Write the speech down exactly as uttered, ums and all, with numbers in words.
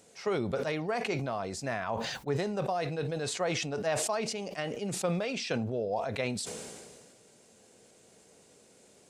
true, but they recognize now within the Biden administration that they're fighting an information war against